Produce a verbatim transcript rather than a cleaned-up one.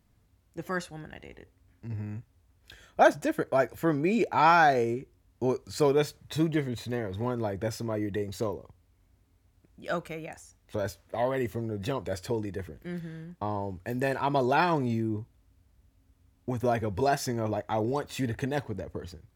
The first woman I dated. Mm-hmm. Well, that's different. Like for me, I well, so that's two different scenarios. One, like that's somebody you're dating solo. Okay. Yes. So that's already from the jump. That's totally different. Mm-hmm. Um, and then I'm allowing you with like a blessing of like I want you to connect with that person.